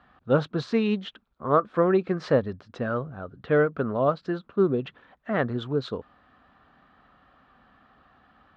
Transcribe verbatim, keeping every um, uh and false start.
Thus besieged, Aunt Phronsie consented to tell how the Terrapin lost his plumage and his whistle.